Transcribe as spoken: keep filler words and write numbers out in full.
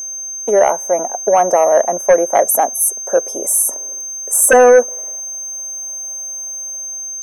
you're offering one dollar and forty-five cents per piece. So